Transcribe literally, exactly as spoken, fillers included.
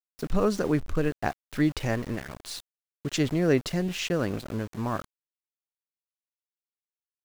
Suppose that we put it at three ten an ounce, which is nearly ten shillings under the mark.